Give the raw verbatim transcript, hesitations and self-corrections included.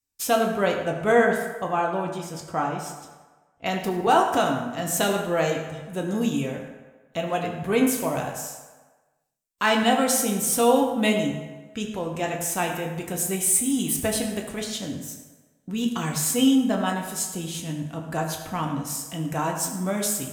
celebrate the birth of our Lord Jesus Christ, and to welcome and celebrate the new year and what it brings for us. I never seen so many people get excited because they see, especially the Christians, we are seeing the manifestation of God's promise and God's mercy